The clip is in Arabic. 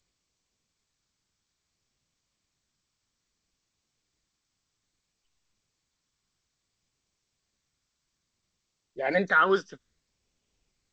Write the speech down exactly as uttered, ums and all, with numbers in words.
يعني انت عاوز